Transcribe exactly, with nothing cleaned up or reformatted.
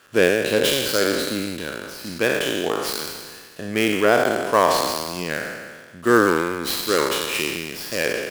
that had excited peacocks, he bent towards it, and made rapid crosses in the air, girdling his throat and shaking his head.